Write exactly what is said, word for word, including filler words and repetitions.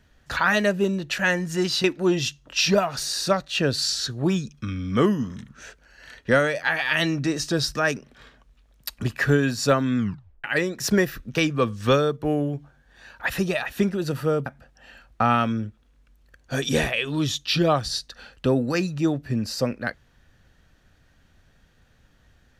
kind of in the transition. It was just such a sweet move, you know, and it's just like, because um I think Smith gave a verbal, I think it, I think it was a verb, um uh, yeah, it was just the way Gilpin sunk that.